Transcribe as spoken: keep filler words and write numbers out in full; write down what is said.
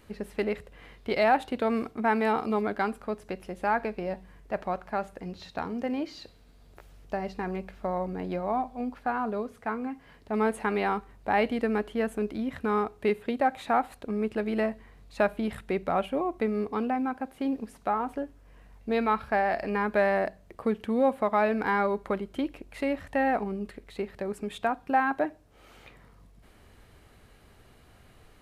ist es vielleicht die erste. Darum wollen wir noch mal ganz kurz ein bisschen sagen, wie der Podcast entstanden ist. Der ist nämlich vor einem Jahr ungefähr losgegangen. Damals haben wir beide, der Matthias und ich, noch bei Frida geschafft und mittlerweile arbeite ich bei Bajo, beim Online-Magazin aus Basel. Wir machen neben Kultur vor allem auch Politikgeschichten und Geschichten aus dem Stadtleben.